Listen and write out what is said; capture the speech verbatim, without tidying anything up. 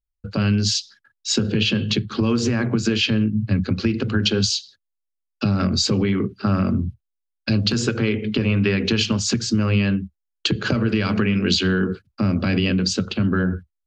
funds sufficient to close the acquisition and complete the purchase. Um, so we um, anticipate getting the additional six million dollars to cover the operating reserve um, by the end of September